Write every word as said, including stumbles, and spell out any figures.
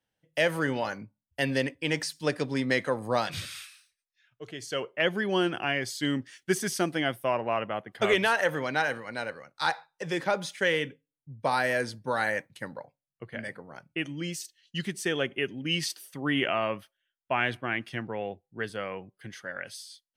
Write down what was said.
everyone and then inexplicably make a run. Okay, so everyone, I assume this is something I've thought a lot about the Cubs. Okay, not everyone, not everyone, not everyone. I the Cubs trade Baez, Bryant, Kimbrel. Okay, make a run. At least you could say like at least three of Baez, Bryant, Kimbrel, Rizzo, Contreras.